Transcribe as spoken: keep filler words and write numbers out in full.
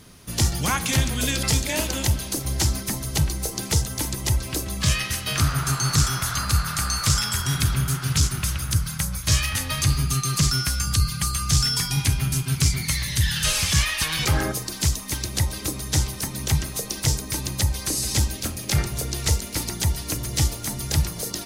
Why can't we live together?